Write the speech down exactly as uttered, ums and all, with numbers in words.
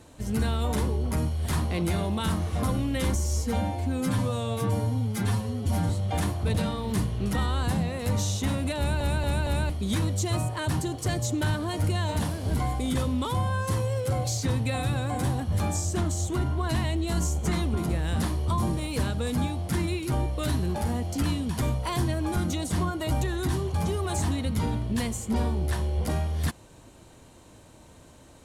No, and you're my honeysuckle rose, but don't buy sugar. You just have to touch my gut. You're my sugar, so sweet when you're staring at on the avenue. People look at you, and I know just what they do. You must be the goodness, no.